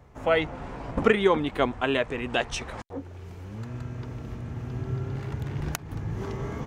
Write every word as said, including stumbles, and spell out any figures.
Wi-Fi приемником а-ля передатчиком.